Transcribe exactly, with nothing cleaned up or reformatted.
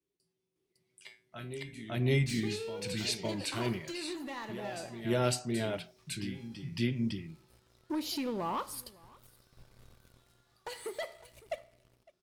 I need you, I need you to be spontaneous. He asked me out to Din Din. Was she lost?